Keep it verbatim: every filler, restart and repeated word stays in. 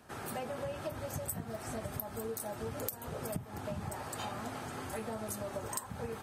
By the way, you can visit our website at w w w dot creative paint dot com or download mobile app for your